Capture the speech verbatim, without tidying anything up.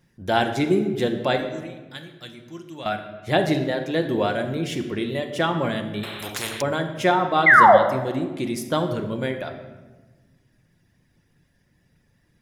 दार्जिलिंग जलपाईगुडी आनी अलीपुरदुआर ह्या जिल्ल्यांतल्या दुआरांनी शिंपडिल्ल्या च्या मळ्यांनी मुखेलपणान च्या बाग जमातींमदीं किरिस्तांव धर्म मेळटा.